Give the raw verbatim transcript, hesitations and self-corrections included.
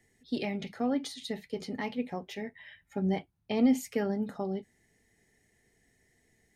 He earned a college certificate in agriculture from the Enniskillen College.